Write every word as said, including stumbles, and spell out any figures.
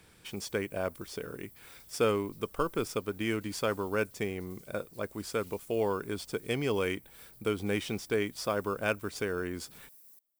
state adversary. So the purpose of a D O D Cyber Red Team, uh, like we said before, is to emulate those nation-state cyber adversaries